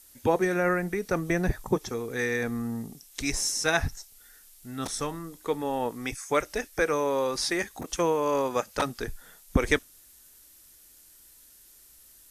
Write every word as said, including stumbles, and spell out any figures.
Pop y el R and B también escucho. Em, quizás no son como mis fuertes, pero sí escucho bastante. Por ejemplo,